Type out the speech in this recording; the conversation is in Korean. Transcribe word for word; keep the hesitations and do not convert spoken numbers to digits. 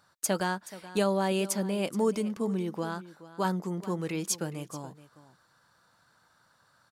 저가 여호와의 전에 모든 보물과 왕궁 보물을 집어내고